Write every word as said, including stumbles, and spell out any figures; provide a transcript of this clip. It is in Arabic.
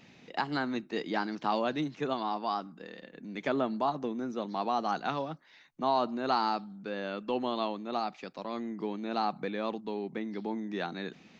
احنا مت يعني متعودين كده مع بعض، آه، نكلم بعض وننزل مع بعض على القهوة، نقعد نلعب آه، دومنة ونلعب شطرنج ونلعب بلياردو وبينج بونج يعني.